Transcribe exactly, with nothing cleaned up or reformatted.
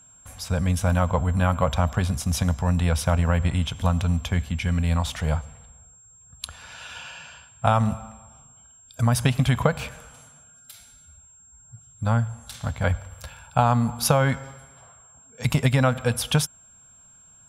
So that means they now got, we've now got our presence in Singapore, India, Saudi Arabia, Egypt, London, Turkey, Germany, and Austria. Um, am I speaking too quick? No? Okay. Um, so, again, it's just